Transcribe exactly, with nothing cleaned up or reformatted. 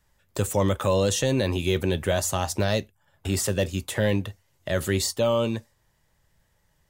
to form a coalition, and he gave an address last night. He said that he turned every stone.